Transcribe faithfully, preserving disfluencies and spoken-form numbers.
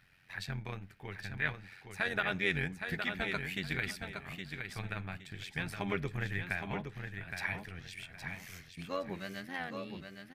다시 한번 듣고 올 텐데요. 사연이 나간 뒤에는 듣기 평가 퀴즈가 있습니다. 정답 맞춰주시면 선물도 보내드릴까요? 잘 들어주십시오. 잘 들어주십시오. 이거 보면은 사연이